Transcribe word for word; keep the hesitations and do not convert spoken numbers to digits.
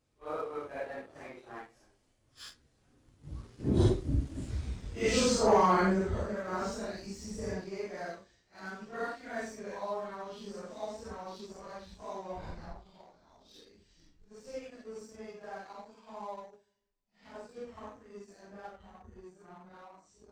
Issues go on in the Parkinson and E C San Diego, and recognizing that all analogies are false analogies, I'd like to follow up on the alcohol analogy. The statement was made that alcohol has good properties and bad properties, and on balance,